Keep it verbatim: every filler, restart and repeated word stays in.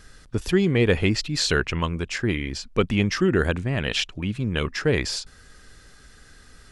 The three made a hasty search among the trees, but the intruder had vanished, leaving no trace.